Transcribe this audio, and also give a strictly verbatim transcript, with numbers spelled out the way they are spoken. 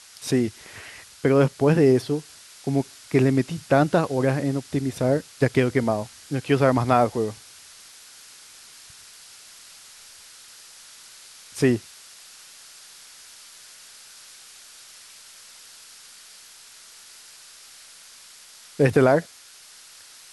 Sí, pero después de eso, como que le metí tantas horas en optimizar, ya quedo quemado. No quiero saber más nada del juego. Sí, Estelar.